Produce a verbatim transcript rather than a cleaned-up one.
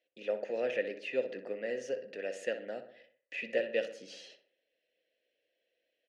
Il encourage la lecture de Gómez de la Serna puis d'Alberti.